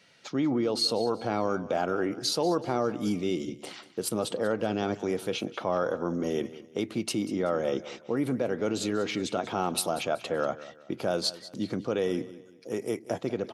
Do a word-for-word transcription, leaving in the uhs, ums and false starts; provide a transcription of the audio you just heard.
three-wheel solar-powered battery, solar-powered E V. It's the most aerodynamically efficient car ever made, A P T E R A. Or even better, go to zero shoes dot com slash Aptera, because you can put a, a, a I think a